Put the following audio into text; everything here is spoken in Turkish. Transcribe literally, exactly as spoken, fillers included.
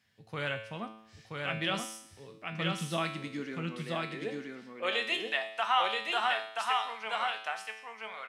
koyarak falan. Koyarak ben biraz ben biraz tuzağı gibi görüyorum. Para tuzağı gibi görüyorum öyle. Öyle değil de daha öyle değil daha de, daha işte programı daha öğreten. işte programı öğreten.